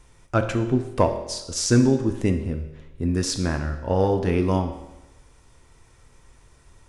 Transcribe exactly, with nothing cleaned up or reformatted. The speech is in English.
Utterable thoughts assembled within him in this manner all day long.